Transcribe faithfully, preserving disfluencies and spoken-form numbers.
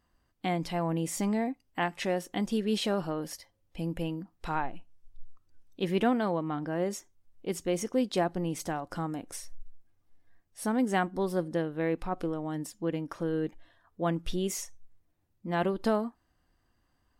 and Taiwanese singer, actress, and T V show host Ping Ping Pai. If you don't know what manga is, it's basically Japanese-style comics. Some examples of the very popular ones would include One Piece, Naruto,